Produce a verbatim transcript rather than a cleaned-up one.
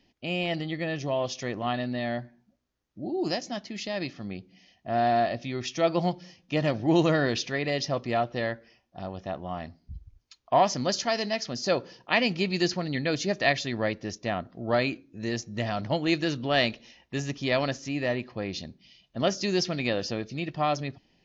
And then you're going to draw a straight line in there. Ooh, that's not too shabby for me. Uh, if you struggle, get a ruler or a straight edge, help you out there uh, with that line. Awesome. Let's try the next one. So I didn't give you this one in your notes. You have to actually write this down. Write this down. Don't leave this blank. This is the key. I want to see that equation. And let's do this one together. So if you need to pause me,